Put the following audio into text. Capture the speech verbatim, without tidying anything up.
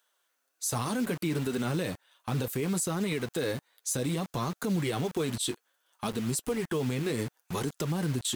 சாரம் கட்டி இருந்ததுனால அந்த ஃபேமஸான இடத்த சரியா பார்க்க முடியாம போயிருச்சு. அது மிஸ் பண்ணிட்டோமேன்னு வருத்தமா இருந்துச்சு.